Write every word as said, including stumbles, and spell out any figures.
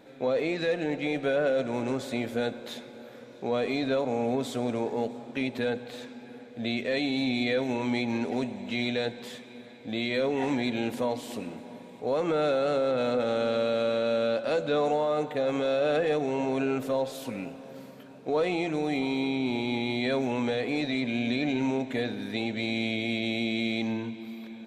وإذا الجبال نسفت وإذا الرسل أقتت لأي يوم أجلت ليوم الفصل وما أدراك ما يوم الفصل ويل يومئذ للمكذبين